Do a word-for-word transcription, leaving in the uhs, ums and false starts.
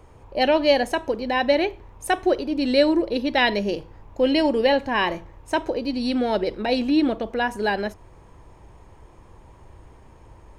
e rogere sappo ɗiɗaɓere sappo e ɗiɗi lewru e hitande he ko lewru weltare sappo e ɗiɗi yimoɓe mbay limo to place de la nation